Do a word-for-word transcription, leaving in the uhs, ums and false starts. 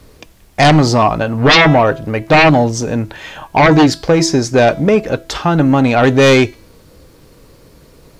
Amazon and Walmart and McDonald's and all these places that make a ton of money, are they